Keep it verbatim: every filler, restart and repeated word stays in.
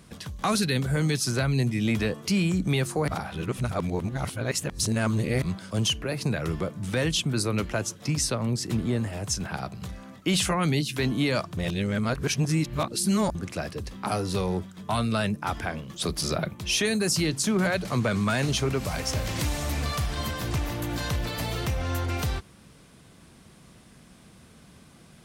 Außerdem hören wir zusammen die Lieder, die mir vorher die Luft nach oben gehoben haben. Vielleicht sind Namen eben und sprechen darüber, welchen besonderen Platz die Songs in ihren Herzen haben. Ich freue mich, wenn ihr Marilyn zwischen sie was nur begleitet, also online abhängen sozusagen. Schön, dass ihr zuhört und bei meiner Show dabei seid.